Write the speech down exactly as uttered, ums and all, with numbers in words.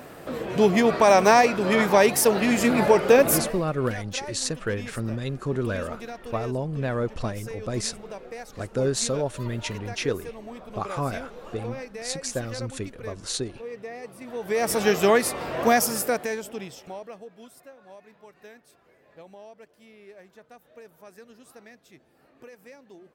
do Rio Paraná e do Rio Ivaí, que são rios importantes. The Esplanada Range is separated from the main Cordillera by a long, narrow plain or basin, like those so often mentioned in Chile, but higher, being six thousand feet above the sea. Desenvolver essas regiões com essas estratégias turísticas. Uma obra robusta, uma obra importante, é uma obra que a gente já está fazendo justamente prevendo